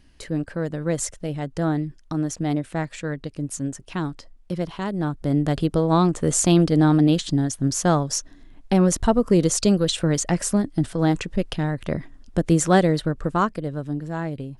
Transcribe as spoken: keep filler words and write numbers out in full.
to incur the risk they had done on this manufacturer Dickinson's account, if it had not been that he belonged to the same denomination as themselves, and was publicly distinguished for his excellent and philanthropic character. But these letters were provocative of anxiety.